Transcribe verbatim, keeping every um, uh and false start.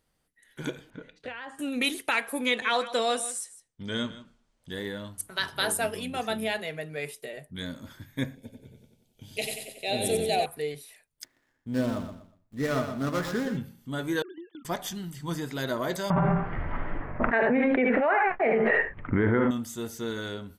Straßen, Milchpackungen, Autos, Ja, ja, ja, wa- das was braucht man auch schon ein immer man bisschen. hernehmen möchte. Ja. Ganz unglaublich. Ja, ja, na war schön. Mal wieder quatschen. Ich muss jetzt leider weiter. Hat mich gefreut. Wir hören uns das äh,